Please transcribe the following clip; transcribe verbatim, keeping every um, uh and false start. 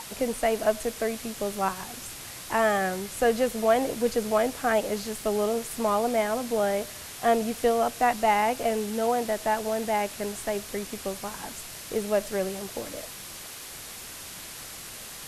can save up to three people's lives. Um, so just one, which is one pint, is just a little small amount of blood. Um, you fill up that bag, and knowing that that one bag can save three people's lives is what's really important.